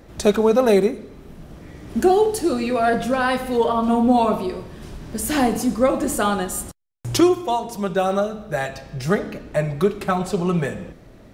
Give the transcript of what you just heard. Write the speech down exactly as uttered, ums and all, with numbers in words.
Take away the lady. Go to, you are a dry fool, I'll know more of you. Besides, you grow dishonest. Two faults, Madonna, that drink and good counsel will amend.